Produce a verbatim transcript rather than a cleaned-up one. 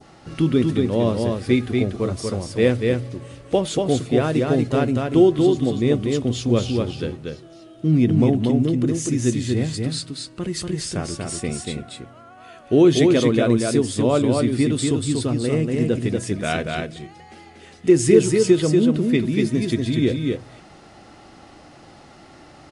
Tudo entre nós é feito com o coração aberto. Posso confiar e contar em todos os momentos com sua ajuda. Um irmão que não precisa de gestos para expressar o que sente. Hoje quero olhar em seus olhos e ver o sorriso alegre da felicidade. Desejo que seja muito feliz neste dia